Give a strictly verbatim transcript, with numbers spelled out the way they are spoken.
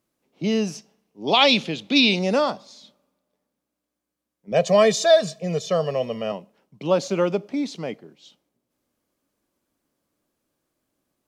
His life is being in us. And that's why he says in the Sermon on the Mount, blessed are the peacemakers.